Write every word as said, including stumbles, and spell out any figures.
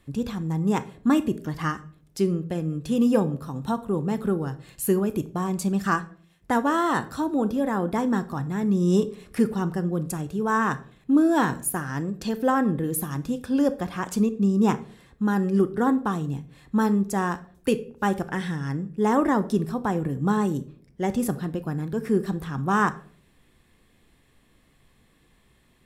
ที่ทำนั้นเนี่ยไม่ติดกระทะจึงเป็นที่นิยมของพ่อครัวแม่ครัวซื้อไว้ติดบ้านใช่ไหมคะแต่ว่าข้อมูลที่เราได้มาก่อนหน้านี้คือความกังวลใจที่ว่าเมื่อสารเทฟลอนหรือสารที่เคลือบกระทะชนิดนี้เนี่ยมันหลุดร่อนไปเนี่ยมันจะติดไปกับอาหารแล้วเรากินเข้าไปหรือไม่และที่สำคัญไปกว่านั้นก็คือคำถามว่า